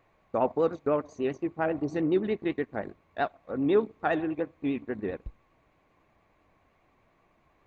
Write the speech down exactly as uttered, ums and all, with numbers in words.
toppers.csv file. This is a newly created file. A new file will get created there.